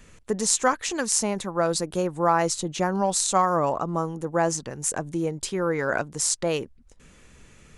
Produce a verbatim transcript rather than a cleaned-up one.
The destruction of Santa Rosa gave rise to general sorrow among the residents of the interior of the state.